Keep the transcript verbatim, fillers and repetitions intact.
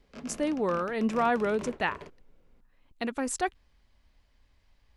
They were, and dry roads at that. And if I stuck